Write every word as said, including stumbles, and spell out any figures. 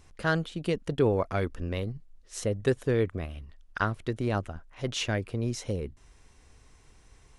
"Can't you get the door open, then?" said the third man, after the other had shaken his head.